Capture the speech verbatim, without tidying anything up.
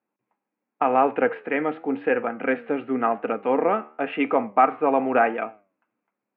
A l'altre extrem es conserven restes d'una altra torre així com parts de la muralla.